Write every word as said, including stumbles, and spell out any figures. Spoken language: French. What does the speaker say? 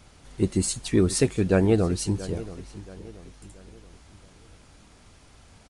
était situé au siècle dernier dans le cimetière.